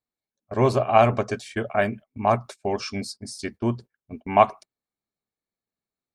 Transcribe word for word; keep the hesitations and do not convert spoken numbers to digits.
Rosa arbeitet für ein Marktforschungsinstitut und macht